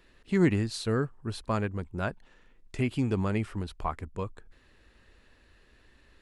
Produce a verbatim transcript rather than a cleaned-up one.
"Here it is, sir," responded McNutt, taking the money from his pocketbook.